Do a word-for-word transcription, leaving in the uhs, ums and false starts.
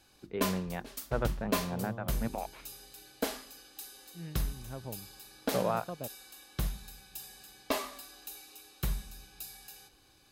เองอะไรเงี้ยถ้าแบบแต่งอย่างนั้นน่าจะแบบไม่เหมาะอืมครับผมเพราะว่าก็แบบ